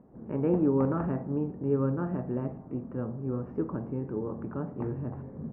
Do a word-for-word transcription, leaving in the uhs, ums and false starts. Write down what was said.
and then you will not have miss you will not have less freedom. You will still continue to work because you have